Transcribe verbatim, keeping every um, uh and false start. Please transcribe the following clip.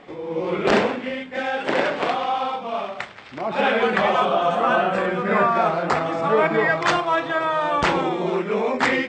माशाअल्लाह